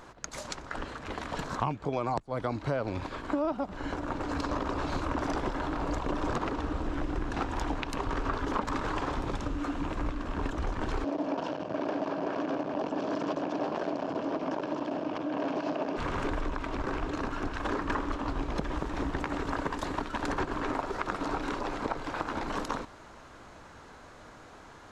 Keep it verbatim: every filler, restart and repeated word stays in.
I'm pulling off like I'm pedaling.